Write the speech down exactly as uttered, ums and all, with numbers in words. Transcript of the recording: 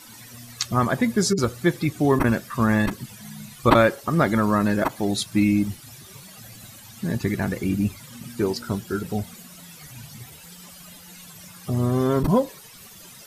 Um, I think this is a fifty-four minute print, but I'm not going to run it at full speed. I'm going to take it down to eighty. It feels comfortable. Um, oh,